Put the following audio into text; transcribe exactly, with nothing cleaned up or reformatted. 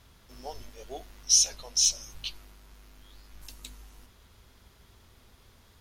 Amendement numéro cinquante-cinq.